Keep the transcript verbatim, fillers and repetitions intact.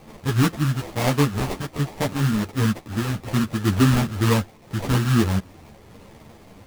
stellt ihm die Frage, was hat sich verändert und wer könnte gewinnen, wer die verlieren.